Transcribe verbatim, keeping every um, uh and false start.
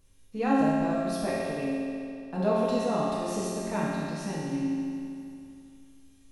The other bowed respectfully, and offered his arm to assist the Count in descending.